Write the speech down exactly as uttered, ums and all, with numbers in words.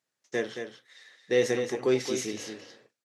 ser, debe ser un poco difícil.